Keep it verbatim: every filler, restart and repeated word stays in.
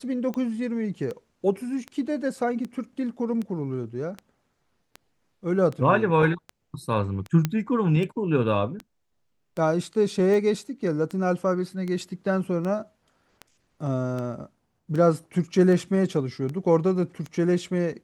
bin dokuz yüz yirmi iki. otuz ikide de sanki Türk Dil Kurumu kuruluyordu ya. Öyle hatırlıyorum. Galiba öyle olması lazım. Türk Dil Kurumu niye kuruluyordu abi? Ya işte şeye geçtik ya, Latin alfabesine geçtikten sonra eee, biraz Türkçeleşmeye çalışıyorduk. Orada da Türkçeleşmeye